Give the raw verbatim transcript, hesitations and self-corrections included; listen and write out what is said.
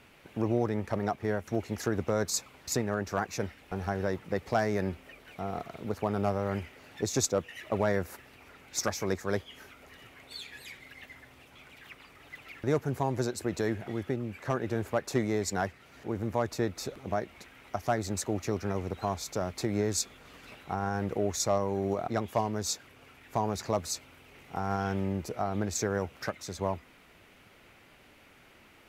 rewarding coming up here, walking through the birds, seeing their interaction and how they, they play and uh, with one another, and it's just a, a way of stress relief, really. The open farm visits we do, we've been currently doing for about two years now. We've invited about a thousand school children over the past uh, two years, and also young farmers, farmers clubs and uh, ministerial trips as well.